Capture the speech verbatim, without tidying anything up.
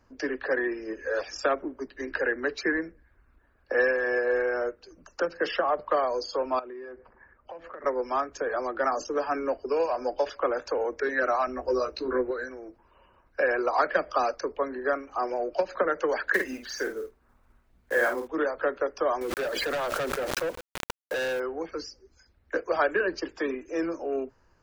diri karay xisaab u gudbin karay ma jirin dadka shacabka oo Soomaaliyeed qofka rabo maanta ama ganacsada ha noqdo ama qof kale oo danyar ah noqdo haduu rabo inuu lacag ka qaato bangigan ama qof kale oo wax ka iibsado ama guri ka gato ama beecsharo ka gato wuxuu waxa dhici jirtay in uu